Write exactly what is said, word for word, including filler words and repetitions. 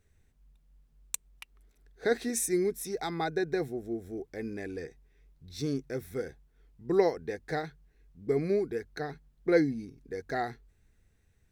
Xexi si ŋuti amadede vovovo ene le, dzĩ eve, blɔ ɖeka, gbemu ɖeka kple ɣi ɖeka.